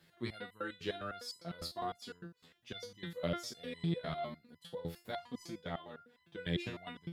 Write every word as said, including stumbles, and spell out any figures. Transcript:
we had a very generous uh, sponsor just give us a um, twelve thousand dollars donation. I wanted to